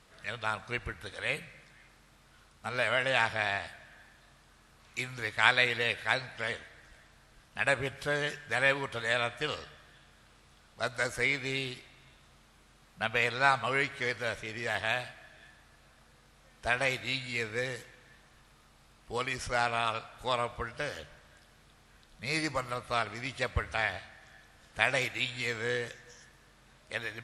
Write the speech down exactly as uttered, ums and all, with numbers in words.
என்று நான் குறிப்பிட்டிருக்கிறேன். நல்ல வேளையாக இன்று காலையிலே கான்கிளேவ் நடைபெற்று நிறைவுற்ற நேரத்தில் வந்த செய்தி நம்ம எல்லாம் மகிழ்ச்சி வைத்த செய்தியாக தடை நீங்கியது. போலீசாரால் கோரப்பட்டு நீதிமன்றத்தால் விதிக்கப்பட்ட தடை நீங்கியது என்ற